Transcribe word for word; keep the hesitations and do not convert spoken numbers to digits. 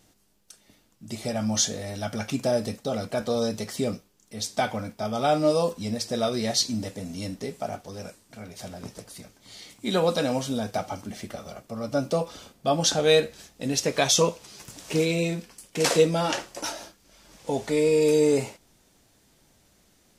dijéramos, eh, la plaquita detectora, el cátodo de detección, está conectado al ánodo y en este lado ya es independiente para poder realizar la detección. Y luego tenemos la etapa amplificadora. Por lo tanto, vamos a ver en este caso qué, qué tema o qué,